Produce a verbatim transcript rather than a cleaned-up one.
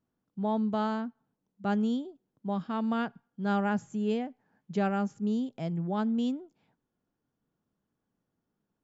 Mohbani, Mohammad Nurrasyid Juraimi and Wong Ming